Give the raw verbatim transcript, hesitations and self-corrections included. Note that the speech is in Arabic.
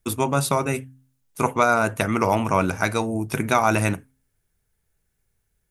اسبوع بقى السعوديه، تروح بقى تعملوا عمره ولا حاجه وترجعوا على هنا.